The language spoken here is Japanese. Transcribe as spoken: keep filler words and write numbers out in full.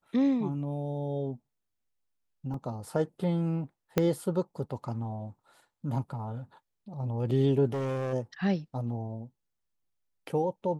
あうん。のなんか最近、Facebook とかの、なんか、あの、リールで、はい。あの、京都